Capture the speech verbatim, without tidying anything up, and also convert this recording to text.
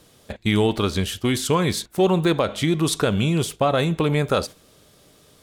e outras instituições, foram debatidos caminhos para a implementação